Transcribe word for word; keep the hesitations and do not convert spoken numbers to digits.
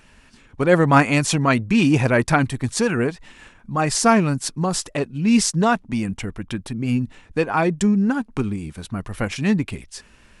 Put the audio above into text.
Whatever my answer might be, had I time to consider it, my silence must at least not be interpreted to mean that I do not believe as my profession indicates.